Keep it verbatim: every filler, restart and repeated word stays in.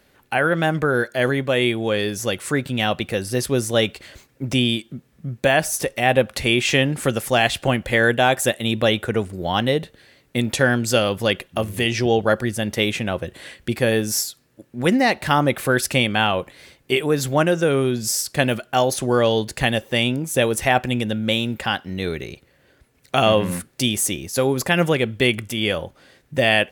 I remember everybody was like freaking out because this was like the best adaptation for the Flashpoint Paradox that anybody could have wanted in terms of like a visual representation of it. Because when that comic first came out, it was one of those kind of Elseworld kind of things that was happening in the main continuity of mm. D C. So it was kind of like a big deal that